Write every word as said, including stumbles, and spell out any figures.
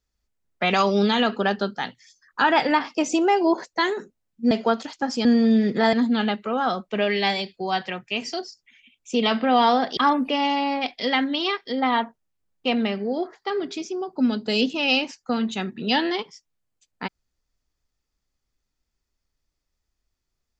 pero una locura total. Ahora, las que sí me gustan de cuatro estaciones, la de las no la he probado, pero la de cuatro quesos sí la he probado. Aunque la mía, la que me gusta muchísimo, como te dije, es con champiñones.